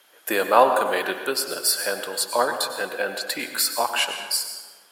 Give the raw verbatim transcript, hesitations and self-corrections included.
The Amalgamated Business handles art and antiques auctions.